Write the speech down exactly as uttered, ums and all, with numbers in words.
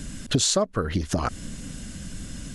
To supper, he thought.